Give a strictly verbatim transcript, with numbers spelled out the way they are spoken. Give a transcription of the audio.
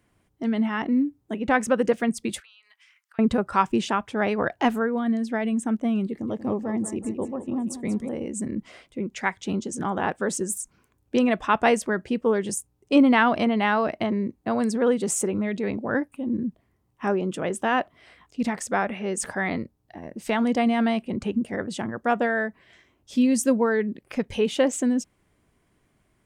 in Manhattan. Like he talks about the difference between going to a coffee shop to write where everyone is writing something and you can look over and see people working on screenplays and doing track changes and all that versus being in a Popeyes where people are just in and out, in and out, and no one's really just sitting there doing work and how he enjoys that. He talks about his current uh, family dynamic and taking care of his younger brother. He used the word capacious in this.